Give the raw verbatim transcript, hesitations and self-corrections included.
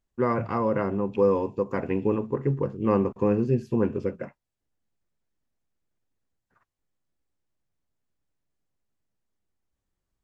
Lo- Ahora no puedo tocar ninguno porque pues no ando con esos instrumentos acá.